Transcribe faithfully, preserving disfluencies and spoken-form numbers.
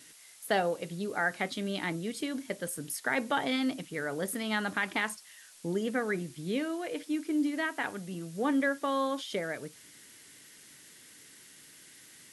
So if you are catching me on YouTube, hit the subscribe button. If you're listening on the podcast, leave a review if you can do that. That would be wonderful. Share it with